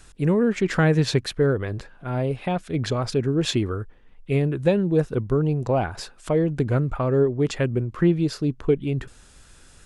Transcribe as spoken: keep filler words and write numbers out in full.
In order to try this experiment, I half exhausted a receiver, and then with a burning glass, fired the gunpowder which had been previously put into